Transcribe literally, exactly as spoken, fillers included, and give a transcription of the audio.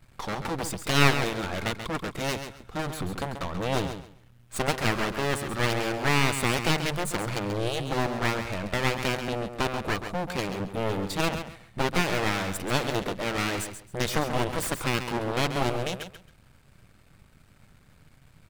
ของโควิด สิบเก้า ในหลายรัฐทั่วประเทศเพิ่มสูงขึ้นต่อเนื่องสำนักข่าวรอยเตอร์รายงานว่าสายการบินทั้งสองแห่งนี้รวมวางแผนตารางการบินต่ำกว่าคู่แข่งอื่นๆเช่น Delta Airlines และ United Airlines ในช่วงเดือนพฤษภาคมและเดือนมิถุ